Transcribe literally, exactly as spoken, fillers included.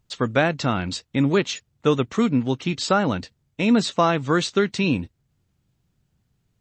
for bad times, in which, though the prudent will keep silent, Amos five verse thirteen,